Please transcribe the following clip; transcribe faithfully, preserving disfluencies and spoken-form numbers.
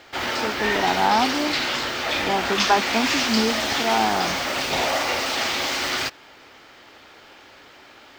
Estou colherada. Já tem bastante meses para